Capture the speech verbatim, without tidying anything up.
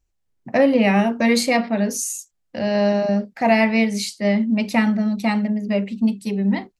Öyle ya. Böyle şey yaparız. Ee, karar veririz işte. Mekanda mı kendimiz böyle piknik gibi mi?